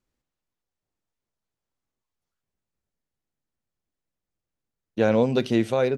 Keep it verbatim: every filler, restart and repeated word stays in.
Yani onun da keyfi ayrı